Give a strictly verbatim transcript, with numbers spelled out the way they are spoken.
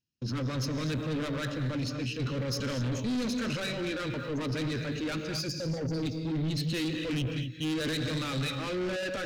zaawansowany program rakiet balistycznych oraz dronów i oskarżają Iran o prowadzenie takiej antysystemowej, niskiej polityki regionalnej, ale tak